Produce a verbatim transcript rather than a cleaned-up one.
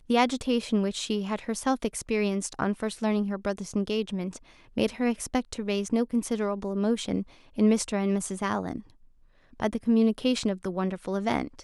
The agitation which she had herself experienced on first learning her brother's engagement made her expect to raise no considerable emotion in Mister and Missus Allen by the communication of the wonderful event.